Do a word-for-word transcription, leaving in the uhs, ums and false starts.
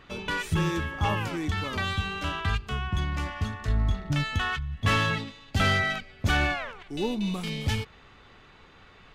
Save Africa. Oh mama.